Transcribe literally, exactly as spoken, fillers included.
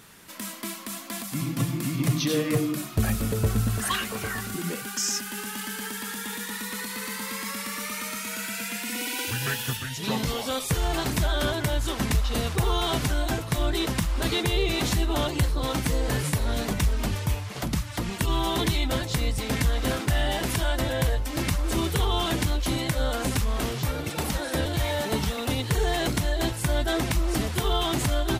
D J Fire Remix. We make the beats drop. این روزا سخت‌تر از اونه که باور کنی، مگه میشه با یه خاطر سنگ کنی؟ تو میدونی من چیزی نگم بهتره، تو دنیا که از ما شدتره. یه جوری حقت زدم صدا زدم